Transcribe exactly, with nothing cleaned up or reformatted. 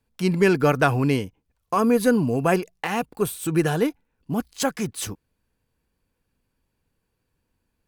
किनमेल गर्दा हुने अमेजन मोबाइल एपको सुविधाले म चकित छु।